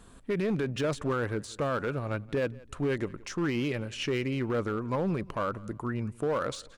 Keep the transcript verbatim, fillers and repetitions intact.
It ended just where it had started, on a dead twig of a tree in a shady, rather lonely part of the green forest.